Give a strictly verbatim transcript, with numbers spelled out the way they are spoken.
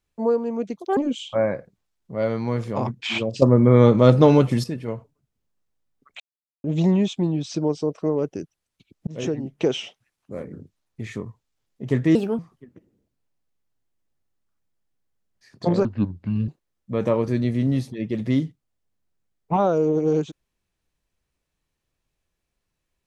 Moi, Memo des Compagnos. Ouais. Ouais, mais moi, j'ai en Ah, fait, genre ça, putain. même, euh, maintenant, moi, tu le sais, tu vois. Vilnius, Minus, c'est bon, c'est entré dans ma tête. Ouais, il Lituanie, cash. ouais, il est chaud. Et quel pays, du coup? Comme ça. Bah, t'as retenu Vilnius, mais quel pays? Ah, euh,